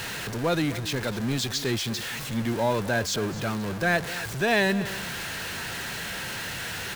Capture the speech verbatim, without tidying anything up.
the weather, you can check out the music stations, you can do all of that, so download that. Then